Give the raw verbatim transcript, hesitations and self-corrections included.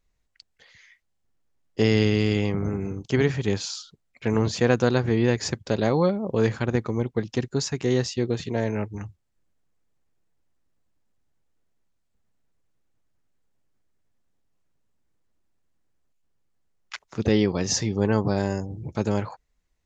Em, ¿qué prefieres? ¿Renunciar a todas las bebidas excepto al agua o dejar de comer cualquier cosa que haya sido cocinada en horno? Puta, yo igual soy bueno para tomar jugo.